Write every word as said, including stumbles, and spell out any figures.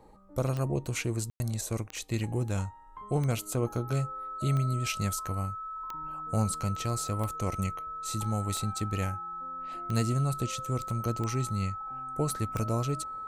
проработавший в издании сорок четыре года, умер в ЦВКГ имени Вишневского. Он скончался во вторник, седьмого сентября, на девяносто четвёртом году жизни после продолжительного